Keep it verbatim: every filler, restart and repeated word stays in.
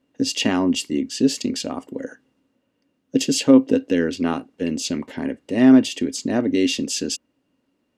has challenged the existing software. Let's just hope that there has not been some kind of damage to its navigation system.